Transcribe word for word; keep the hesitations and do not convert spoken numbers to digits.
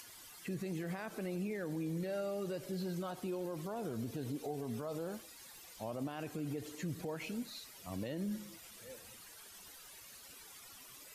Two things are happening here. We know that this is not the older brother, because the older brother automatically gets two portions. Amen.